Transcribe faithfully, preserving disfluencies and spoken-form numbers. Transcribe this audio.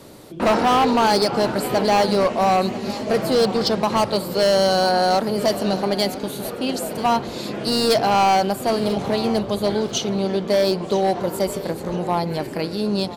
Програма, яку я представляю, працює дуже багато з організаціями громадянського суспільства і населенням України по залученню людей до процесів реформування в країні.